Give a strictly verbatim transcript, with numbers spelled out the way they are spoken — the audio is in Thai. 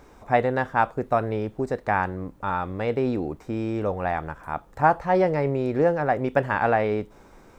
ภัยด้วยนะครับคือตอนนี้ผู้จัดการอ่าไม่ได้อยู่ที่โรงแรมนะครับถ้าถ้ายังไงมีเรื่องอะไรมีปัญหาอะไร